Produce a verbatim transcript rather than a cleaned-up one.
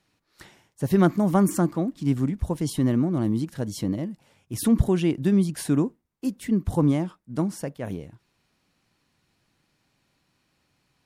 Ça fait maintenant vingt-cinq ans qu'il évolue professionnellement dans la musique traditionnelle et son projet de musique solo est une première dans sa carrière.